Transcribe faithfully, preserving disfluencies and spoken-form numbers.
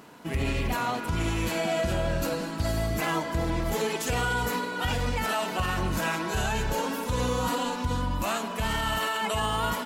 Vì đạo thiên nào cùng vui trong ánh cao vàng rạng ngời bốn phương, vang ca đó